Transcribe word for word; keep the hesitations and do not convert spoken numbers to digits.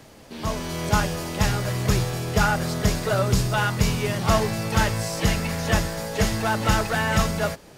Hold tight, count of three, gotta stay close by me and hold tight, sing and check, just grab my roundup.